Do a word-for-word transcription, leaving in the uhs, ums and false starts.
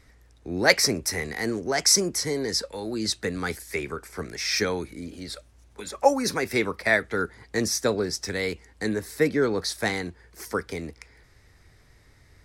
Lexington, and Lexington has always been my favorite from the show. He he's, was always my favorite character, and still is today, and the figure looks fan-freaking